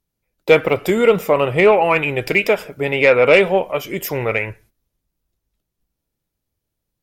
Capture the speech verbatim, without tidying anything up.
Temperatueren fan in heel ein yn 'e tritich binne earder regel as útsûndering.